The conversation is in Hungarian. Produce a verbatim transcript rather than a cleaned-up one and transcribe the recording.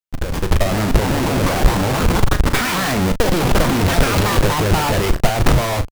nem tudom, hogy hány kerékpárt, ha